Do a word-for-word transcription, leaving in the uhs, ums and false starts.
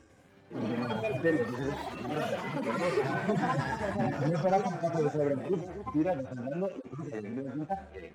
Tira